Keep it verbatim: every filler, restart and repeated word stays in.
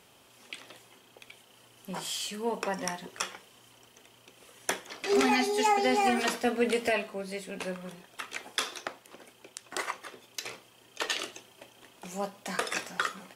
Еще подарок. Ой, Настюш, подожди, мы с тобой детальку вот здесь вот забыли. Вот так вот должно быть.